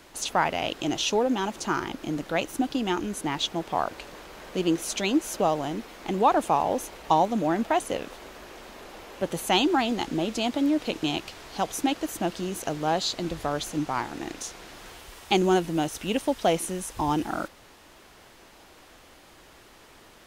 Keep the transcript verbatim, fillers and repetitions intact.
Friday in a short amount of time in the Great Smoky Mountains National Park, leaving streams swollen and waterfalls all the more impressive. But the same rain that may dampen your picnic helps make the Smokies a lush and diverse environment, and one of the most beautiful places on Earth.